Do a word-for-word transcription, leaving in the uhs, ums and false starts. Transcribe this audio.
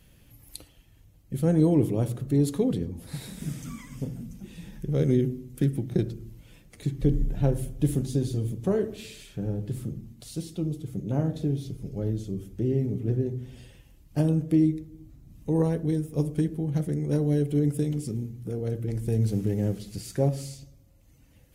If only all of life could be as cordial. If only people could, could could have differences of approach, uh, different systems, different narratives, different ways of being, of living, and be all right with other people having their way of doing things and their way of being things and being able to discuss